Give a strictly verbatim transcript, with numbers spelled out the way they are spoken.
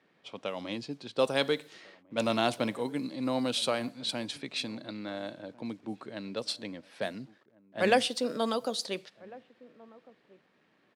Dus wat daar omheen zit. Dus dat heb ik. En daarnaast ben ik ook een enorme science, science fiction en uh, comic book en dat soort dingen fan. Maar las je toen dan ook al strip?